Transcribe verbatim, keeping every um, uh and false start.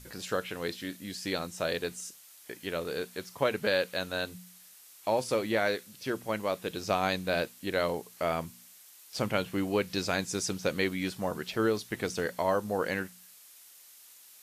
construction waste you, you see on site. It's, you know, it, it's quite a bit. And then also, yeah, to your point about the design that, you know, um, sometimes we would design systems that maybe use more materials because they are more ener